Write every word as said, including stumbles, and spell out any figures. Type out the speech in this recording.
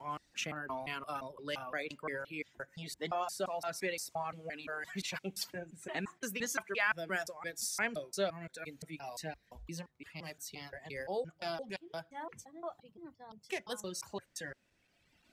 on channel and uh, right here here. Use the also also spitting spawn when you're and this is this after the rest of it's I'm so I'm talking to you tell these are my here here. Oh, uh, okay, let's go closer.